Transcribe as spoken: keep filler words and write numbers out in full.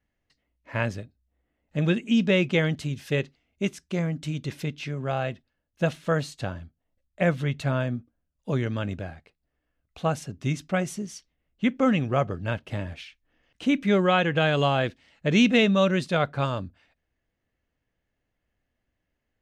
has it. And with eBay Guaranteed Fit, it's guaranteed to fit your ride the first time, every time, or your money back. Plus, at these prices, you're burning rubber, not cash. Keep your ride or die alive at ebay motors dot com.